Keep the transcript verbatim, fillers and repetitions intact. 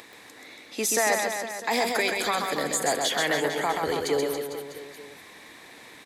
He said, I have great confidence that China will properly deal with